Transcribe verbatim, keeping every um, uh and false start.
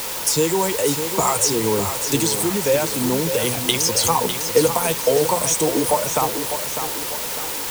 Takeaway er ikke bare takeaway. Det kan selvfølgelig være, at du nogle dage har ekstra travlt, eller bare ikke orker at stå urørt sammen.